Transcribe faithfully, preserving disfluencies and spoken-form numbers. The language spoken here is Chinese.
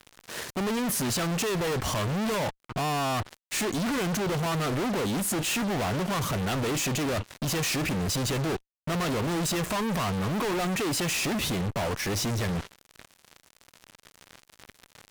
那么因此像这位朋友啊，是一个人住的话呢，如果一次吃不完的话，很难维持这个一些食品的新鲜度。那么有没有一些方法能够让这些食品保持新鲜呢？